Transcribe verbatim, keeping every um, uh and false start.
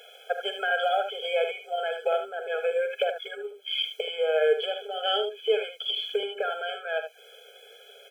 Patrice Major qui réalise mon album Ma merveilleuse capsule et euh, Jeff Morange avec qui je fais quand même euh,